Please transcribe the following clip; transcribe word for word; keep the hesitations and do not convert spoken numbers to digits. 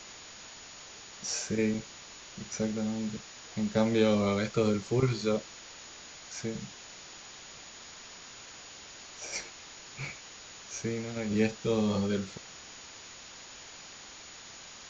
Sí, exactamente. En cambio, estos del full, yo, sí, sí, ¿no? Y estos del